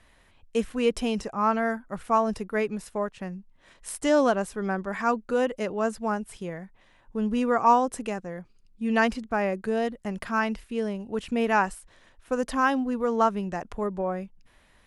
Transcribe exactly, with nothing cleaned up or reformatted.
If we attain to honor or fall into great misfortune, still let us remember how good it was once here, when we were all together, united by a good and kind feeling which made us, for the time we were loving that poor boy.